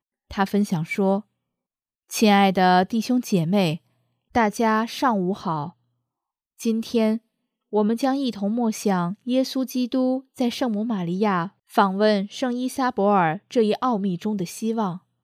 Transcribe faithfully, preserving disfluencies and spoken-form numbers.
他分享说：亲爱的弟兄姐妹，大家上午好。今天我们将一同默想耶稣基督在圣母玛利亚访问圣伊撒伯尔这一奥秘中的希望，